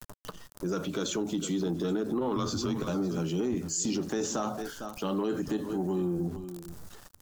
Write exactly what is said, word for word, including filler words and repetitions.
des applications qui utilisent Internet. Non, là, ce serait quand même exagéré. Si je fais ça, j'en aurais peut-être pour... Euh,